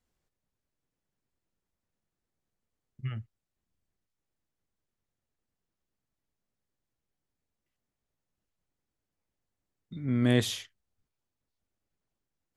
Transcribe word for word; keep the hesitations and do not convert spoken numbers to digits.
مم. ماشي.